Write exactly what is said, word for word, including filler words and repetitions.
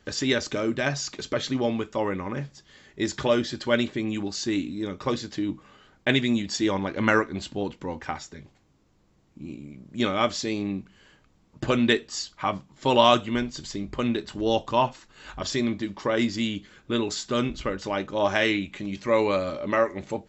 a C S G O desk, especially one with Thorin on it, is closer to anything you will see, you know, closer to anything you'd see on like American sports broadcasting. You, you know, I've seen pundits have full arguments. I've seen pundits walk off. I've seen them do crazy little stunts where it's like, oh, hey, can you throw a American foot